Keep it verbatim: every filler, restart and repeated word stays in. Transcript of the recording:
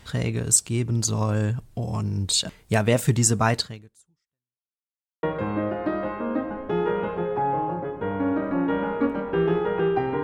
Beiträge es geben soll und ja, wer für diese Beiträge